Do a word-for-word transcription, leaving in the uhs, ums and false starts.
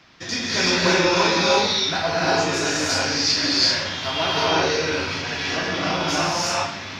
dukkanin wani na abubuwan da zai sami shi amma da wani irin